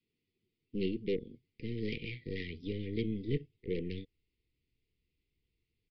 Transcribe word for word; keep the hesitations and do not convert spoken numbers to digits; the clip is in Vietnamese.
nghĩ bụng có lẽ là do linh lức rồi nó.